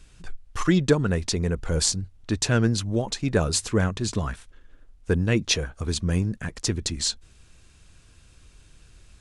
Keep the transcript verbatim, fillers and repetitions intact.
predominating in a person determines what he does throughout his life, the nature of his main activities.